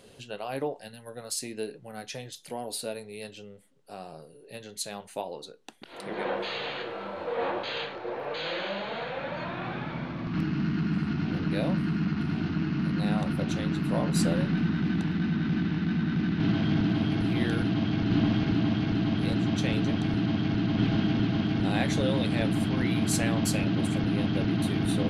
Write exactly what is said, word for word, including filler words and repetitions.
at idle, and then we're going to see that when I change the throttle setting, the engine uh, engine sound follows it. Here we go. There we go. And now if I change the throttle setting, you can hear the engine changing. I actually only have three sound samples from the M W two so